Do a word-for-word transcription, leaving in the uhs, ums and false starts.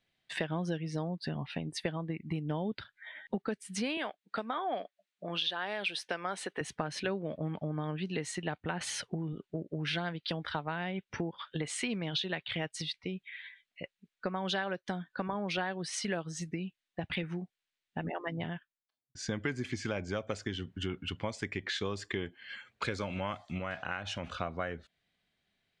différents horizons, enfin différents des, des nôtres. Au quotidien, on, comment on, on gère justement cet espace-là où on, on a envie de laisser de la place aux, aux, aux gens avec qui on travaille pour laisser émerger la créativité? Comment on gère le temps? Comment on gère aussi leurs idées, d'après vous, de la meilleure manière? C'est un peu difficile à dire parce que je, je, je pense que c'est quelque chose que présentement, moi et Ash, on travaille